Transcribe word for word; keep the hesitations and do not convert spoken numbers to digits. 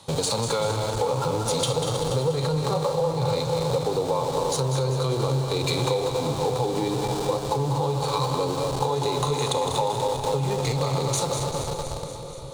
你嘅新疆無人肯指出，令我哋更加不安嘅係，有報道話新疆居民被警告唔好抱怨或公開談論該地區嘅狀況。對於幾百名失